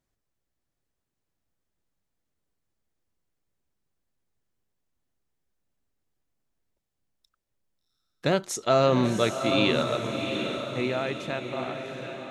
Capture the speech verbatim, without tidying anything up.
That's um like the uh, A I chatbot.